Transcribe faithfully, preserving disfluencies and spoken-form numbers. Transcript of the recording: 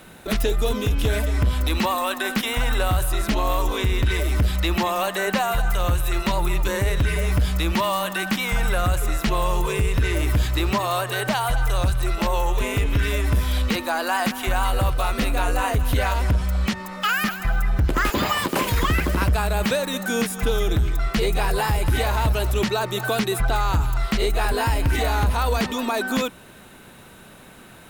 Te go me care. The more they kill us, is more we live. The more they doubt us, the more we believe. The more they kill us, is more we live. The more they doubt us, the more we believe. Nigga like ya, love a nigga like ya. I got a very good story. Nigga like ya, having trouble become the star. Nigga like ya, how I do my good.